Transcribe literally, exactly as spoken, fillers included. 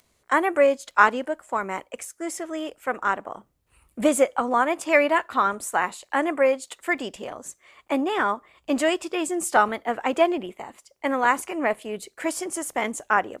unabridged audiobook format exclusively from Audible. Visit alanaterry.com slash unabridged for details. And now, enjoy today's installment of Identity Theft, an Alaskan Refuge Christian suspense audiobook.